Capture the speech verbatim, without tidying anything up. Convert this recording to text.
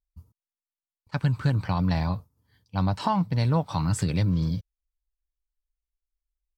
ถ้าเพื่อนๆพร้อมแล้วเรามาท่องไปในโลกของหนังสือเล่มนี้